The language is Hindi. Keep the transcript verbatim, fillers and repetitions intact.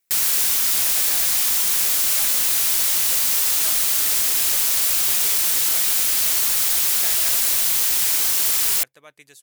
मर्तबा तेजस्वी